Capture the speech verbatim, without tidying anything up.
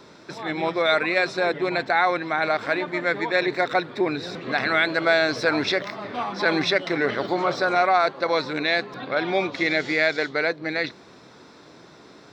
في موضوع الرئاسة دون تعاون مع الآخرين بما في ذلك قلب تونس. نحن عندما سنشكل سنشكل الحكومة سنرى التوازنات الممكنة في هذا البلد من أجل